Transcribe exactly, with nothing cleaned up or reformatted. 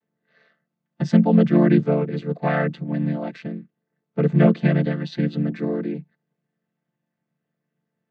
A simple majority vote is required to win the election, but if no candidate receives a majority,